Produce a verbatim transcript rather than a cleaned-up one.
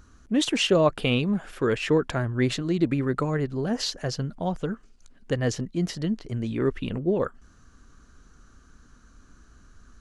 Mister Shaw came, for a short time recently, to be regarded less as an author than as an incident in the European war.